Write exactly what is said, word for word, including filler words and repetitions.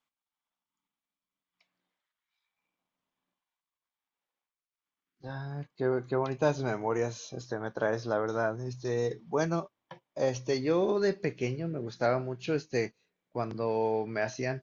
Ah, qué, qué bonitas memorias, este, me traes, la verdad. Este, bueno, este, yo de pequeño me gustaba mucho, este, cuando me hacían